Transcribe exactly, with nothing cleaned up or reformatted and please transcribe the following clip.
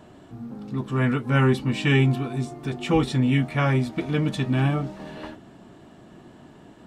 Looked around at various machines, but the choice in the U K is a bit limited now.